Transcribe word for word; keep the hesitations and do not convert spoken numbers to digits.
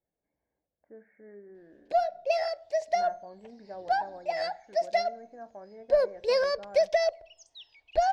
就是买黄金比较稳，但我也没试过。但因为现在黄金的价格也特别高了，